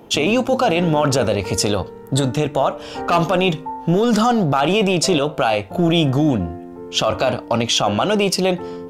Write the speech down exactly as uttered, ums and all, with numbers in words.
সেই উপকারের মর্যাদা রেখেছিল। যুদ্ধের পর কোম্পানির মূলধন বাড়িয়ে দিয়েছিল প্রায় কুড়ি গুণ। সরকার অনেক সম্মানও দিয়েছিলেন